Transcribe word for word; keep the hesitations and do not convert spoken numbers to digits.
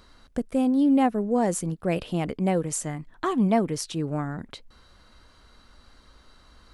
But then you never was any great hand at noticin'. I've noticed you weren't.